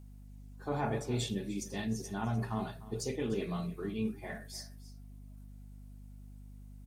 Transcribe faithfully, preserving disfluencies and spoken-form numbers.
Cohabitation of these dens is not uncommon, particularly among breeding pairs.